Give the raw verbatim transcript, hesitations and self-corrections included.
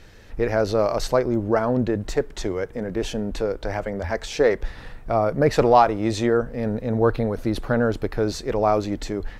It has a, a slightly rounded tip to it in addition to, to having the hex shape. Uh, it makes it a lot easier in, in working with these printers because it allows you to